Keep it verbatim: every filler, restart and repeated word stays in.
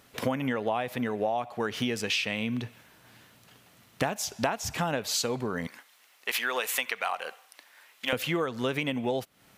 point in your life and your walk where he is ashamed, that's that's kind of sobering if you really think about it. You know, if you are living in willful